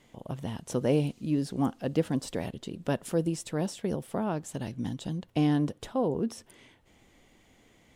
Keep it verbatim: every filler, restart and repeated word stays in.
of that. So they use one, a different strategy. But for these terrestrial frogs that I've mentioned and toads,